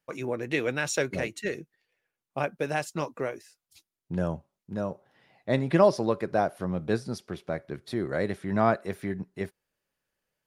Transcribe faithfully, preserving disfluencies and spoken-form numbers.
what you want to do, and that's okay right. too, right? But that's not growth. No, no. And you can also look at that from a business perspective too, right? If you're not, if you're, if